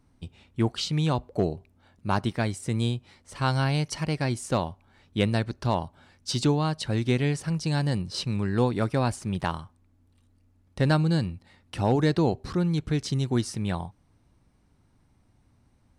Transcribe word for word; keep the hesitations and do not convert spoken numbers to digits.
욕심이 없고 마디가 있으니 상하의 차례가 있어 옛날부터 지조와 절개를 상징하는 식물로 여겨왔습니다. 대나무는 겨울에도 푸른 잎을 지니고 있으며